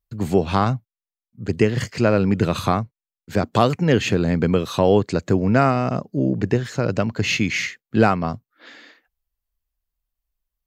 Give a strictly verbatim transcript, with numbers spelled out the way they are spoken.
גבוהה, בדרך כלל על מדרכה, והפרטנר שלהם במרכאות לתאונה הוא בדרך כלל אדם קשיש. למה?